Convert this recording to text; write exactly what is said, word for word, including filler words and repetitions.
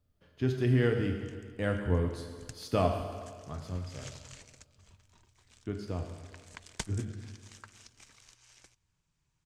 Just to hear the air quotes stuff my son says. Good stuff. Good.